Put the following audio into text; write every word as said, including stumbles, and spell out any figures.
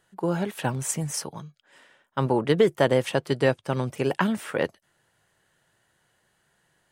och höll fram sin son. Han borde bita dig för att du döpt honom till Alfred.